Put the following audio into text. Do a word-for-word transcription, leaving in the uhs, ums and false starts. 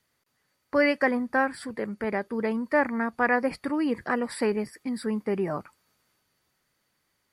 Puede calentar su temperatura interna para destruir a los seres en su interior.